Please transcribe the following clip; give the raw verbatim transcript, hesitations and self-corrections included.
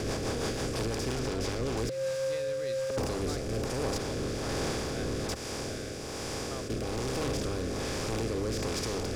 Yeah, there is. But I like uh, uh,